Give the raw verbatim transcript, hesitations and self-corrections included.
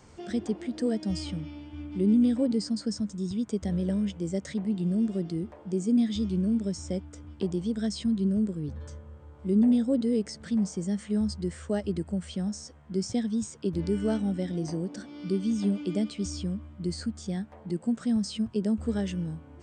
Prêtez plutôt attention. Le numéro deux cent soixante-dix-huit est un mélange des attributs du nombre deux, des énergies du nombre sept et des vibrations du nombre huit. Le numéro deux exprime ses influences de foi et de confiance, de service et de devoir envers les autres, de vision et d'intuition, de soutien, de compréhension et d'encouragement.